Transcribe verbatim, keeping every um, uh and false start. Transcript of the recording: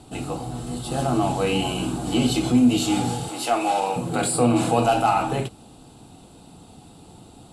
C'erano quei dieci quindici diciamo, persone un po' datate